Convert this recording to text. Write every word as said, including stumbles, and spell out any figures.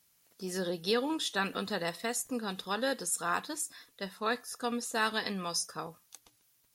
Diese Regierung stand unter der festen Kontrolle des Rates der Volkskommissare in Moskau.